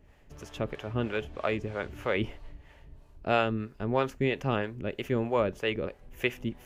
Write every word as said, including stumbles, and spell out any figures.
just chuck it to one hundred, but I usually have it at three. Um, and one screen at a time. Like if you're on Word, say you got like fifty,